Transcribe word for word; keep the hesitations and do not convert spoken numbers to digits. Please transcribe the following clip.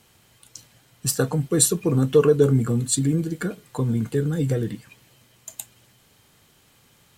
Está compuesto por una torre de hormigón cilíndrica con linterna y galería.